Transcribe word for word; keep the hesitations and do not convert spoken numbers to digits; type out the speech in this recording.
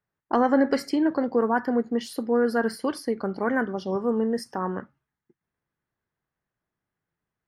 Але вони постійно конкуруватимуть між собою за ресурси і контроль над важливими містами.